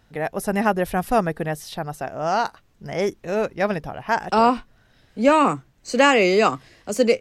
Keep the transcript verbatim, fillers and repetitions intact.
Och sen när jag hade det framför mig kunde jag känna så här, nej, uh, jag vill inte ha det här. Ja, ja, så där är ju jag. Alltså det,